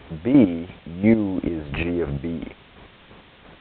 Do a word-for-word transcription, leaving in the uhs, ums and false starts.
B, U is G of B.